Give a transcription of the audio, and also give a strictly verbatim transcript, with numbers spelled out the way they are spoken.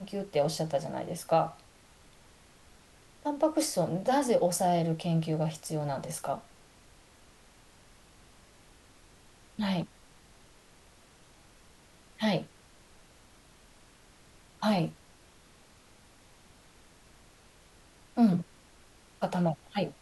究っておっしゃったじゃないですか。タンパク質をなぜ抑える研究が必要なんですか？はい。はい。はい。うん。頭。はい。